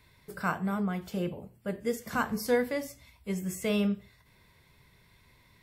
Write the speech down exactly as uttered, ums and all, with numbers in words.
cotton on my table, but this cotton surface is the same